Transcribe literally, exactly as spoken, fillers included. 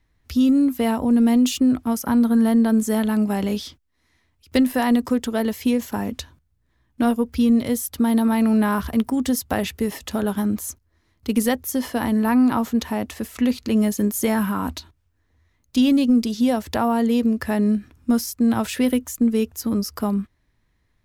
Wien wäre ohne Menschen aus anderen Ländern sehr langweilig. Ich bin für eine kulturelle Vielfalt. Neuruppin ist meiner Meinung nach ein gutes Beispiel für Toleranz. Die Gesetze für einen langen Aufenthalt für Flüchtlinge sind sehr hart. Diejenigen, die hier auf Dauer leben können, mussten auf schwierigsten Weg zu uns kommen.